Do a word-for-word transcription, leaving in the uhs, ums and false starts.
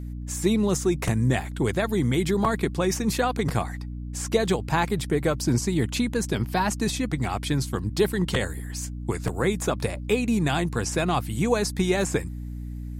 Seamlessly connect with every major marketplace and shopping cart. Schedule package pickups and see your cheapest and fastest shipping options from different carriers, with rates up to eighty-nine percent off U S P S and